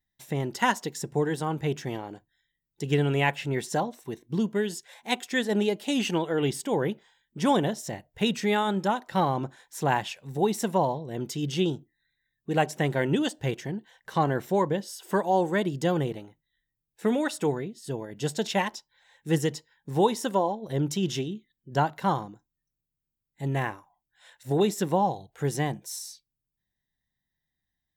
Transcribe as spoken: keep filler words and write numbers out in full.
fantastic supporters on Patreon. To get in on the action yourself with bloopers, extras, and the occasional early story, join us at patreon.com slash voiceofallmtg. We'd like to thank our newest patron, Connor Forbes, for already donating. For more stories, or just a chat, visit voice of all m t g dot com. And now, Voice of All presents...